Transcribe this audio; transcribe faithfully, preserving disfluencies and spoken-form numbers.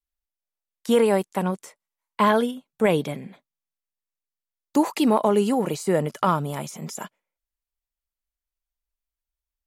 Kirjoittanut Ali Braden. Tuhkimo oli juuri syönyt aamiaisensa.